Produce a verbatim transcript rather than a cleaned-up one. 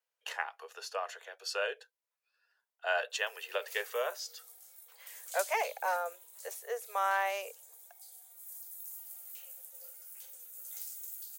cap of the Star Trek episode. Uh, Jen, would you like to go first? Okay, um, this is my